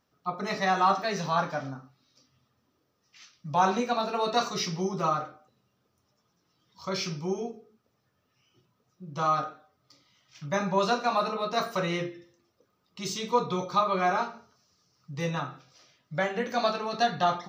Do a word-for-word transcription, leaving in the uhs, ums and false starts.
अपने ख्यालात का इजहार करना। बालनी का मतलब होता है खुशबूदार, खुशबूदार। बैम्बोजल का मतलब होता है फरेब, किसी को धोखा वगैरह देना। बैंडेड का मतलब होता है डाकू,